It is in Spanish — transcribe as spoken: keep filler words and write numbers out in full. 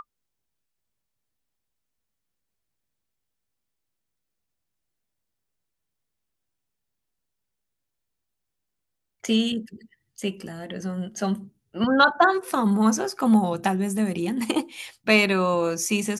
Sí, sí, claro, son son no tan famosos como tal vez deberían, pero sí se